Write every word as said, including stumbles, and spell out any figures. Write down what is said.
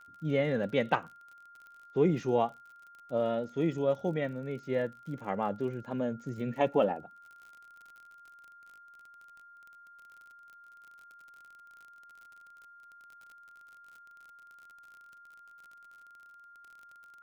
一点点的变大。所以说，呃，所以说后面的那些地盘嘛，都是他们自行开过来的。